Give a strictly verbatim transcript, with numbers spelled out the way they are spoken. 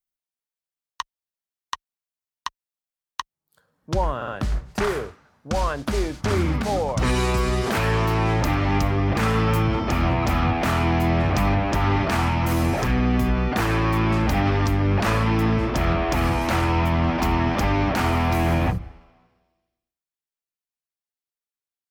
One, two, one, two, three, four.